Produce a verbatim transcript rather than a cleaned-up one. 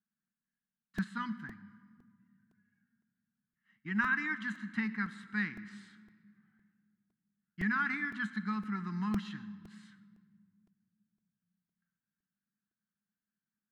to something. You're not here just to take up space. You're not here just to go through the motions.